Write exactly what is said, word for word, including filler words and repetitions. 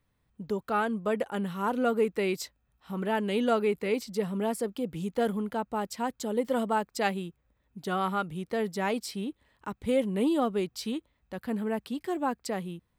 दोकान बड्ड अन्हार लगैत अछि। हमरा नहि लगैत अछि जे हमरा सभकेँ भीतर हुनका पाछाँ चलैत रहबाक चाही। जँ अहाँ भीतर जाइत छी आ फेर नहि अबैत छी तखन हमरा की करबाक चाही?